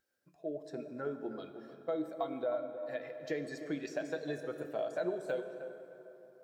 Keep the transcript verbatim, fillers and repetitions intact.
important noblemen, both under uh, James's predecessor, Elizabeth the First, and also